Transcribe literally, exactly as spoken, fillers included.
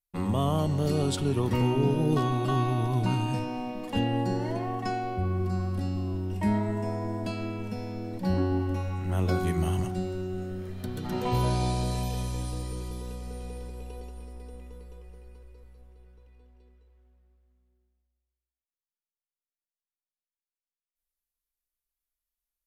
Mama's little boy. I love you, Mama.